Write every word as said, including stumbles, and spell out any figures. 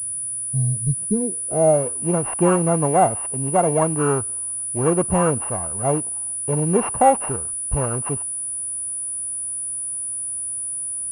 Uh, but still, uh, you know, scary nonetheless. And you got to wonder where the parents are, right? And in this culture, parents, it's